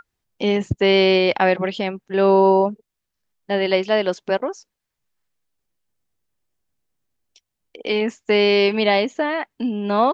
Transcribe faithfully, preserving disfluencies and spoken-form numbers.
Este, a ver, por ejemplo, la de la isla de los perros. Este, mira, esa no,